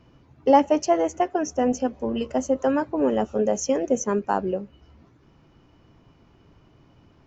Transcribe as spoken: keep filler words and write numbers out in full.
La fecha de esta constancia pública se toma como la fundación de San Pablo.